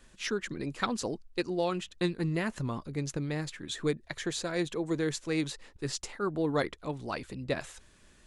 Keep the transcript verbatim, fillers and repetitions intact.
Churchmen in council, it launched an anathema against the masters who had exercised over their slaves this terrible right of life and death.